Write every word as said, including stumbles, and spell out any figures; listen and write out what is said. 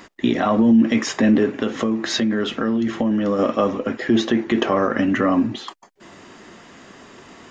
The album extended the folk singer's early formula of acoustic guitar and drums.